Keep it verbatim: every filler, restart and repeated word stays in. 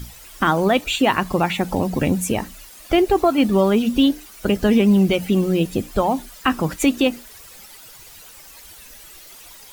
a lepšia ako vaša konkurencia. Tento bod je dôležitý, pretože ním definujete to, ako chcete